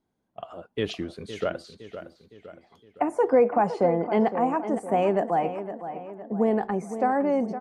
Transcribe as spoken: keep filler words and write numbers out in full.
uh, issues and stress. That's a great question. And I have to say that, like, when I started